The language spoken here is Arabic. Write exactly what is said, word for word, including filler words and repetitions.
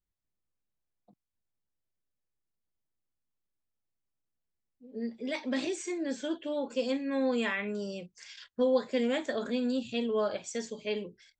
لا، بحس ان صوته كأنه يعني هو كلمات اغانيه حلوة، احساسه حلو.